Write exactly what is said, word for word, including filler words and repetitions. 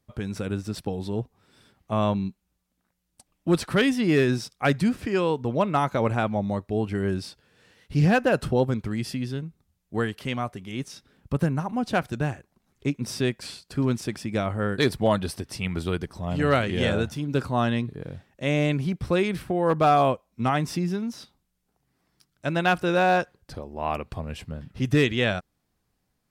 weapons at his disposal. Um, what's crazy is I do feel the one knock I would have on Marc Bulger is he had that twelve and three season where he came out the gates, but then not much after that. Eight and six, two and six, he got hurt. I think it's more just the team was really declining. You're right. Yeah, yeah the team declining. Yeah. And he played for about nine seasons. And then after that, took a lot of punishment. He did, yeah.